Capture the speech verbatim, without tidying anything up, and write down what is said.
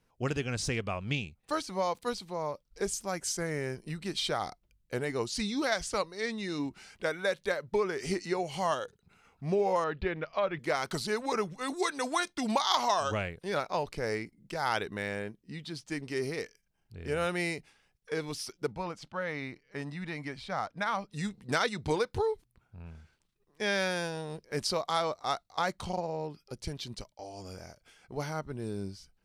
What are they going to say about me? First of all, first of all, it's like saying you get shot and they go, see, you had something in you that let that bullet hit your heart more than the other guy, because it would have, it wouldn't have went through my heart. Right. You're like, okay, got it, man. You just didn't get hit. Yeah. You know what I mean? It was the bullet spray, and you didn't get shot. Now you, now you bulletproof. Mm. And and so I, I I called attention to all of that. What happened is